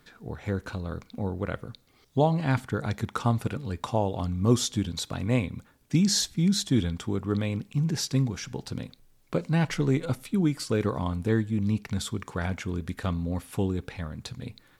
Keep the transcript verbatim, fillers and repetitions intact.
or hair color or whatever. Long after I could confidently call on most students by name, these few students would remain indistinguishable to me. But naturally, a few weeks later on, their uniqueness would gradually become more fully apparent to me,